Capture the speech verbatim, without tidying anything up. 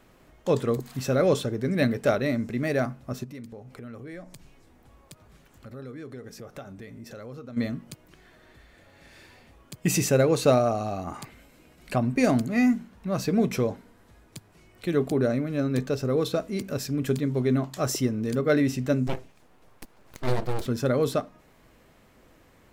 Otro. Y Zaragoza, que tendrían que estar, ¿eh? En primera. Hace tiempo que no los veo. El Real Oviedo creo que hace bastante. Y Zaragoza también. Y si Zaragoza campeón, ¿eh? No hace mucho. Qué locura. Y bueno, ¿dónde está Zaragoza? Y hace mucho tiempo que no asciende. Local y visitante. Soy Zaragoza.